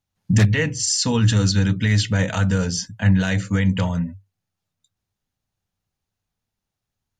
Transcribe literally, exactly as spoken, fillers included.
The dead soldiers were replaced by others, and life went on.